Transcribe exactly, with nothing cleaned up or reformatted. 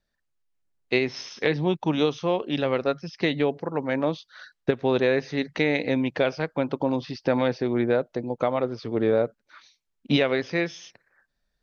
Es, es muy curioso y la verdad es que yo por lo menos te podría decir que en mi casa cuento con un sistema de seguridad, tengo cámaras de seguridad y a veces